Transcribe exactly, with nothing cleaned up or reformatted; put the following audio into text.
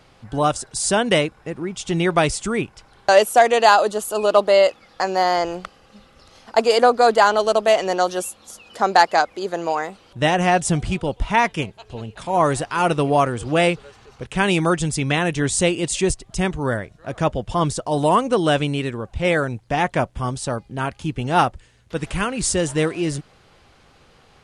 Bluffs Sunday, it reached a nearby street. It started out with just a little bit, and then I get, it'll go down a little bit, and then it'll just come back up even more. That had some people packing, pulling cars out of the water's way. But county emergency managers say it's just temporary. A couple pumps along the levee needed repair, and backup pumps are not keeping up. But the county says there is